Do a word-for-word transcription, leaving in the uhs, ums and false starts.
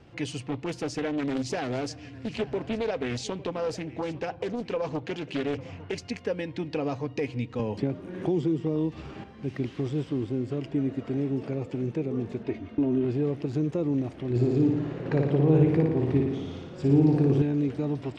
que sus propuestas serán analizadas y que por primera vez son tomadas en cuenta en un trabajo que requiere estrictamente un trabajo técnico. Se ha consensuado de que el proceso censal tiene que tener un carácter enteramente técnico. La universidad va a presentar una actualización cartográfica porque según lo que nos han indicado, pues